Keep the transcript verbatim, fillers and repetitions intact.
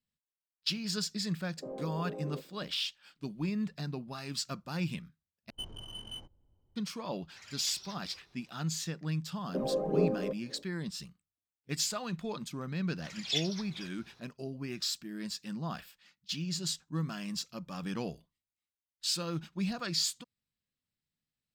Jesus is in fact God in the flesh. The wind and the waves obey him. Control despite the unsettling times we may be experiencing. It's so important to remember that in all we do and all we experience in life, Jesus remains above it all. So we have a story